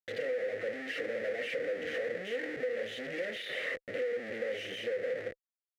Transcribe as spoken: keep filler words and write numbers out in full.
de la Península de Baixa Califòrnia, de les illes de Lesotho.